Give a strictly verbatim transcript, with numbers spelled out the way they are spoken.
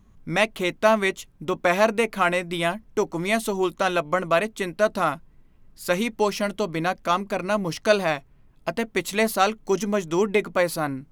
ਮੈਂ ਖੇਤਾਂ ਵਿੱਚ ਦੁਪਹਿਰ ਦੇ ਖਾਣੇ ਦੀਆਂ ਢੁਕਵੀਆਂ ਸਹੂਲਤਾਂ ਲੱਭਣ ਬਾਰੇ ਚਿੰਤਤ ਹਾਂ। ਸਹੀ ਪੋਸ਼ਣ ਤੋਂ ਬਿਨਾਂ ਕੰਮ ਕਰਨਾ ਮੁਸ਼ਕਲ ਹੈ, ਅਤੇ ਪਿਛਲੇ ਸਾਲ ਕੁੱਝ ਮਜ਼ਦੂਰ ਡਿੱਗ ਪਏ ਸਨ।